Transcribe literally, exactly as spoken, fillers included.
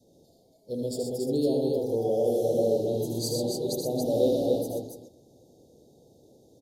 Hemezortzi mila metroko garaikara egin zen eztandaren atzat.